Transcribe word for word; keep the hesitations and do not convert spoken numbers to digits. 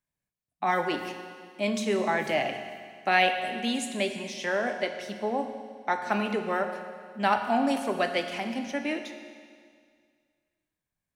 our week, into our day, by at least making sure that people are coming to work not only for what they can contribute,